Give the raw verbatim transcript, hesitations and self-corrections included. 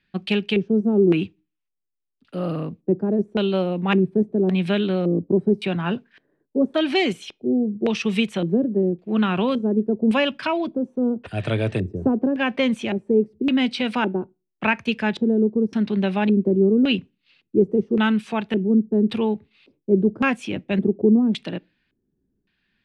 chelcheșuza lui pe care să-l manifeste la nivel profesional, o să-l vezi cu o șuviță verde, cu una roz, adică cumva el caută să atragă atenția, să, atragă atenția, să exprime ceva, dar practic acele lucruri sunt undeva în interiorul lui. Este și un an foarte bun pentru educație, pentru cunoaștere.